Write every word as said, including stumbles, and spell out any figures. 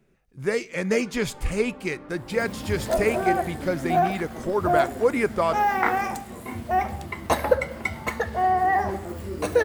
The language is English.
They and they just take it. The Jets just take it because they need a quarterback. What do you thought?